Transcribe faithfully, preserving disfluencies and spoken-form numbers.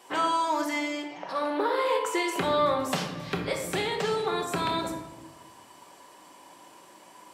knows it. All my exes' moms listen to my songs.